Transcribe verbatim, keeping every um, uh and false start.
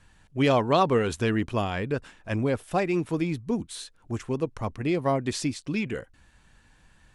"We are robbers," they replied, "and we're fighting for these boots, which were the property of our deceased leader."